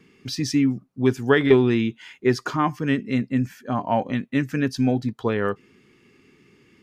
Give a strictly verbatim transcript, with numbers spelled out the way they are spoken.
C C with regularly is confident in in, uh, in Infinite's multiplayer.